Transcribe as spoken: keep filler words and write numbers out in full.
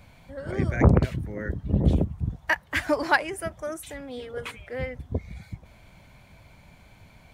What are you backing up for? Uh, why are you so close to me? It was good.